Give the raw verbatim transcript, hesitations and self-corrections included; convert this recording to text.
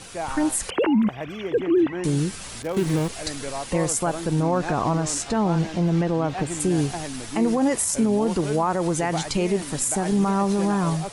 Prince He looked. There slept the Norka on a stone in the middle of the sea, and when it snored, the water was agitated for seven miles around.